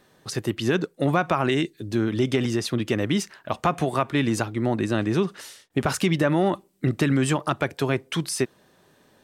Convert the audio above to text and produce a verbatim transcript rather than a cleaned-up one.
Dans cet épisode, on va parler de légalisation du cannabis. Alors, pas pour rappeler les arguments des uns et des autres, mais parce qu'évidemment, une telle mesure impacterait toute cette